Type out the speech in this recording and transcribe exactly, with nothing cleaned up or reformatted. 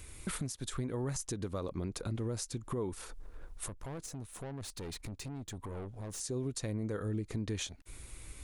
difference between arrested development and arrested growth, for parts in the former state continue to grow while still retaining their early condition.